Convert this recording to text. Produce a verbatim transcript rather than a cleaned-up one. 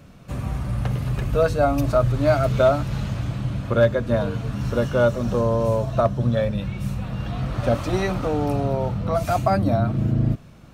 Terus yang satunya ada bracketnya, bracket untuk tabungnya ini. Jadi untuk kelengkapannya